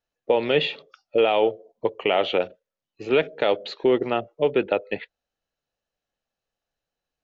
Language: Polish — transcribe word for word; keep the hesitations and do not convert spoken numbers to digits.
"Pomyśl lał o Klarze, zlekka obskurna, o wydatnych